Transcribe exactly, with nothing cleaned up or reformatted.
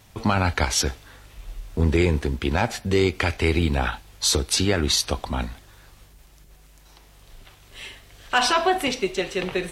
Stockman acasă, unde e întâmpinat de Caterina, soția lui Stockman. Așa pățește cel ce întârzie.